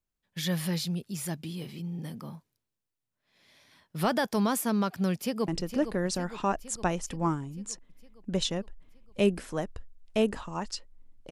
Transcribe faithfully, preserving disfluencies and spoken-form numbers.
że weźmie i zabije winnego. Wada Thomasa McNulty'ego fermented liquors are hot spiced wines, Bishop, Egg Flip, Egg Hot,